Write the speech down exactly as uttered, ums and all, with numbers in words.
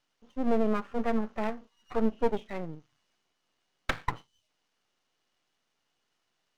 est un élément fondamental du comité des familles.